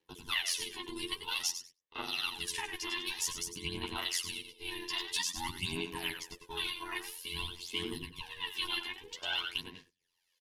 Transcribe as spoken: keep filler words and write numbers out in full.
of last week, I believe it was. Um, lose track of time, yes, it was the beginning of last week, and I'm uh, just working back to the point where I feel, feel independent, I feel like I can talk and